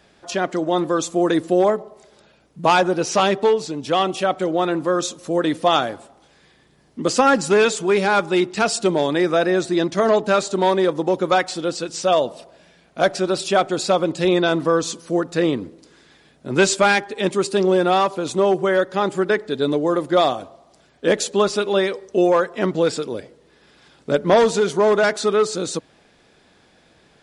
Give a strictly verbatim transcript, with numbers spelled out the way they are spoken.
Chapter one, verse forty-four, by the disciples, in John chapter one and verse forty-five. Besides this, we have the testimony, that is, the internal testimony of the book of Exodus itself. Exodus chapter seventeen and verse fourteen. And this fact, interestingly enough, is nowhere contradicted in the Word of God, explicitly or implicitly. That Moses wrote Exodus is